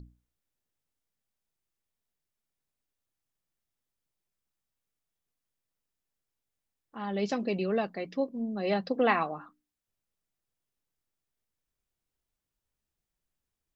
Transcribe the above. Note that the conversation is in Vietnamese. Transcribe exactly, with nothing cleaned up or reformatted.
À, lấy trong cái điếu là cái thuốc ấy à, thuốc lào à?